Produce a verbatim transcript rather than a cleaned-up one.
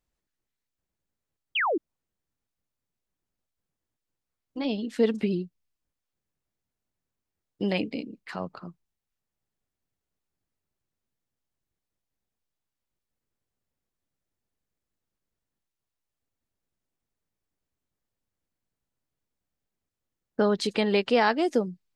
नहीं फिर भी। नहीं नहीं नहीं, खाओ खाओ। तो चिकन लेके आ गए तुम?